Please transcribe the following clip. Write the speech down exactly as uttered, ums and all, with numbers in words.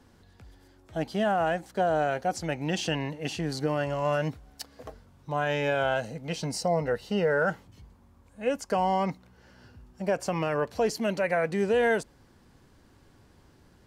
Like, yeah, I've uh, got some ignition issues going on. My uh, ignition cylinder here, it's gone. I got some uh, replacement I gotta do there.